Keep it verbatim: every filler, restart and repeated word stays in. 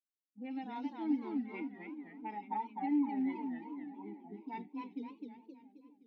They were also noted for a often related and specialty